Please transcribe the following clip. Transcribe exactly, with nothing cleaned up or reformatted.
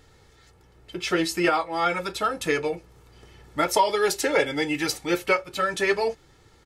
to trace the outline of the turntable. And that's all there is to it. And then you just lift up the turntable